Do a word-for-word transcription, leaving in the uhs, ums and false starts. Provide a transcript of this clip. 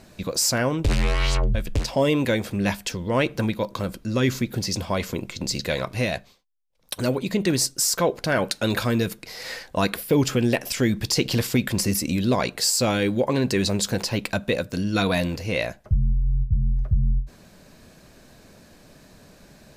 You've got sound over time going from left to right. Then we've got kind of low frequencies and high frequencies going up here. Now what you can do is sculpt out and kind of like filter and let through particular frequencies that you like. So what I'm going to do is I'm just going to take a bit of the low end here.